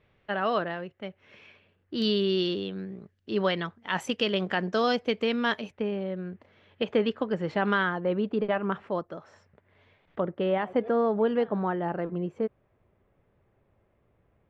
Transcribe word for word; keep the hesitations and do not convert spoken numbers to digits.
estar ahora, ¿viste? Y, mm, y bueno, así que le encantó este tema, este, mm, este disco que se llama Debí tirar más fotos, porque hace todo, vuelve como a la reminiscencia